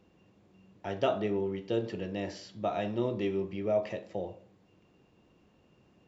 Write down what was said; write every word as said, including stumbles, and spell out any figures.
I doubt they will return to the nest, but I know they will be well cared for.